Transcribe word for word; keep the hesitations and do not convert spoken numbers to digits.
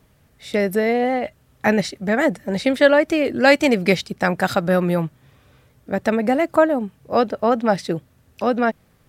שזה, אנש, באמת, אנשים שלא הייתי, לא הייתי נפגשת איתם ככה ביום יום. ואתה מגלה כל יום עוד, עוד משהו, עוד משהו.